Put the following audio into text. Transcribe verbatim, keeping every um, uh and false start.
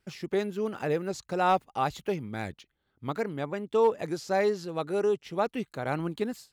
شُپین زون الیونس خٕلاف آسہِ تۄہہِ میچ مگر مےٚ ؤنۍتو ایکزرسایز وغٲرٕ چھِوا تُہۍ کران وُنکیٚنس؟